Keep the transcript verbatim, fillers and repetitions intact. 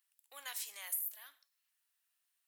Una finestra.